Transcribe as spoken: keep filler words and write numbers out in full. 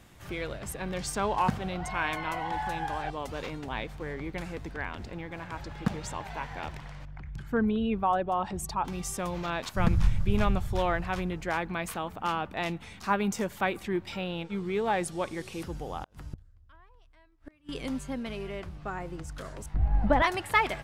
fearless, and there's so often in time, not only playing volleyball but in life, where you're going to hit the ground and you're going to have to pick yourself back up. For me, volleyball has taught me so much, from being on the floor and having to drag myself up and having to fight through pain. You realize what you're capable of. I am pretty intimidated by these girls, but I'm excited.